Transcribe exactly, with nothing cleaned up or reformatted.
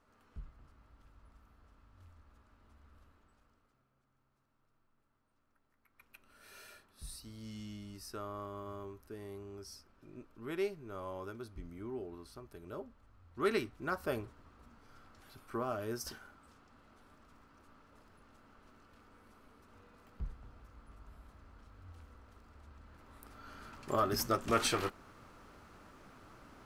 See some things. Really? No, there must be murals or something. No? Really? Nothing. Surprised. Well, it's not much of a